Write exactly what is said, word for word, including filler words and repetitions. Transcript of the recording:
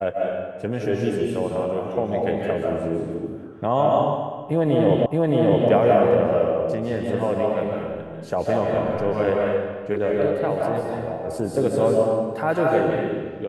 呃，前面学基础修，然后就后面可以跳出去。然后因为你有因为你有表演的经验之后，你可能小朋友可能就会觉得，哎，跳舞这件好玩的事，这个时候他就可以有